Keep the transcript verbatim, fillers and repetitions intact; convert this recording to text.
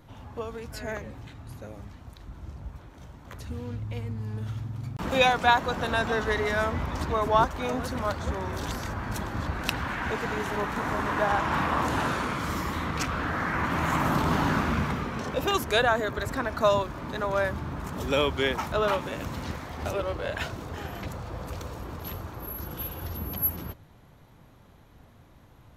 will return. So tune in. We are back with another video. We're walking to Montrose. Look at these little people in the back. It feels good out here, but it's kind of cold in a way. A little bit. A little bit. A little bit.